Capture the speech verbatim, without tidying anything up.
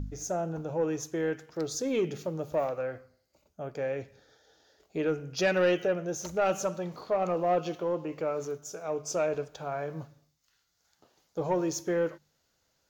the Son and the Holy Spirit proceed from the Father. Okay? He doesn't generate them, and this is not something chronological because it's outside of time. The Holy Spirit